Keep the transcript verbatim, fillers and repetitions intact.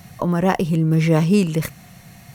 أمرائه المجاهيل